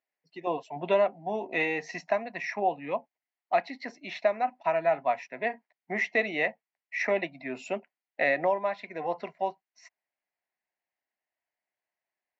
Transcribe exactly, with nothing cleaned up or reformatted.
etkide olsun. Bu dönem bu e, sistemde de şu oluyor. Açıkçası işlemler paralel başlıyor ve müşteriye şöyle gidiyorsun. E, normal şekilde waterfall